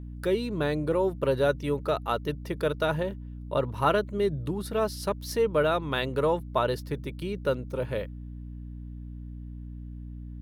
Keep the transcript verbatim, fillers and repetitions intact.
कई मैंग्रोव प्रजातियों का आतिथ्य करता है और भारत में दूसरा सबसे बड़ा मैंग्रोव पारिस्थितिकी तंत्र है।